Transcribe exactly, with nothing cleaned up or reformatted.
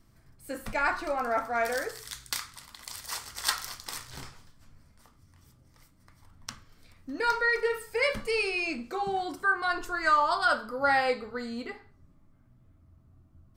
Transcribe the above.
Saskatchewan Roughriders. Number to fifty, gold for Montreal of Greg Reed.